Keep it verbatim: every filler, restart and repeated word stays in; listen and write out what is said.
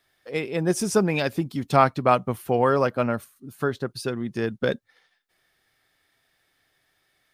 and this is something I think you've talked about before, like on our f- first episode we did, but